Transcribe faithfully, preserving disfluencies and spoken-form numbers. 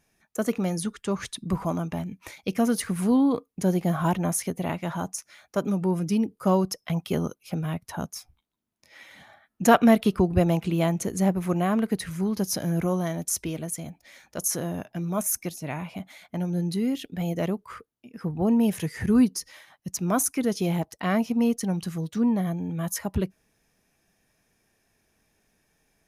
dat ik mijn zoektocht begonnen ben. Ik had het gevoel dat ik een harnas gedragen had, dat me bovendien koud en kil gemaakt had. Dat merk ik ook bij mijn cliënten. Ze hebben voornamelijk het gevoel dat ze een rol aan het spelen zijn, dat ze een masker dragen. En om den duur ben je daar ook gewoon mee vergroeid. Het masker dat je hebt aangemeten om te voldoen aan maatschappelijk